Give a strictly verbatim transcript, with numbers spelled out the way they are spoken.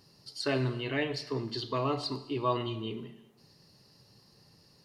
социальным неравенством, дисбалансом и волнениями.